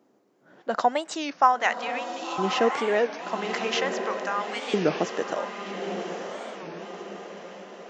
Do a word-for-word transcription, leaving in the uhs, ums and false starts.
The committee found that during the initial period, communications broke down within the hospital.